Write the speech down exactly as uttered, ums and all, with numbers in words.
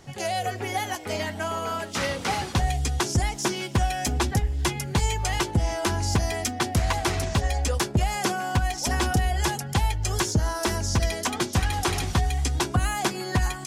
Quiero olvidar aquella noche. Sexy girl, dime qué va a hacer. Yo quiero saber lo que tú sabes hacer. Baila,